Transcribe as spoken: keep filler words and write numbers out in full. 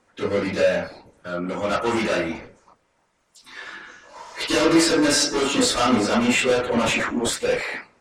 toho lidé mnoho napovídají. Chtěl bych se dnes společně s vámi zamýšlet o našich ústech,